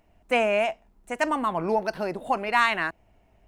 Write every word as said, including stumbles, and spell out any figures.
เจ๊เจ๊จะมาเหมารวมกระเทยทุกคนไม่ได้นะ